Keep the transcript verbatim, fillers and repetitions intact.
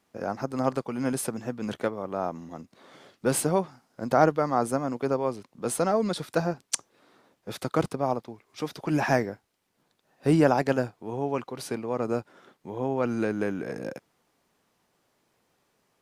يعني لحد النهارده كلنا لسه بنحب نركبها والله يا عم مهند. بس اهو، انت عارف بقى مع الزمن وكده باظت. بس انا اول ما شفتها افتكرت بقى على طول وشفت كل حاجة. هي العجلة وهو الكرسي اللي ورا ده وهو ال ال ال